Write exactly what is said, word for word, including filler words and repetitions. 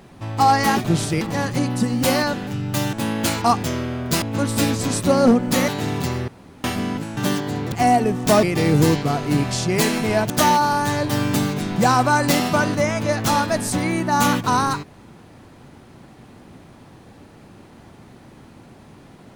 Og jeg kunne se jer ikke til hjem. Og på sidste stod hun net. Alle folk i det, hun var ikke genert fejl. Jeg var lidt for længe om at sige nej.